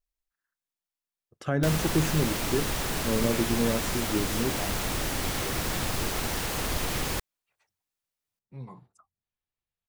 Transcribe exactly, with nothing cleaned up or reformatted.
Tayland çok hoşuma gitti. Normalde Güney Asya'yı gezmeyi Hı.